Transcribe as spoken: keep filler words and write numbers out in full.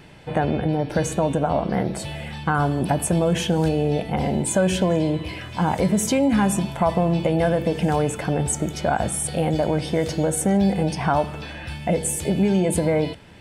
them in their personal development. Um, that's emotionally and socially. Uh, if a student has a problem, they know that they can always come and speak to us and that we're here to listen and to help. It's, it really is a very